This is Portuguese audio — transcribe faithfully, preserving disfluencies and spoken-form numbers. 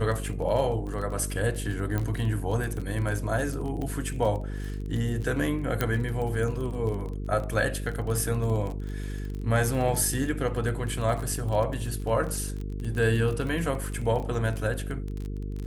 jogar futebol, jogar basquete, joguei um pouquinho de vôlei também, mas mais o, o futebol. E também acabei me envolvendo, a atlética acabou sendo mais um auxílio para poder continuar com esse hobby de esportes. E daí eu também jogo futebol pela minha atlética.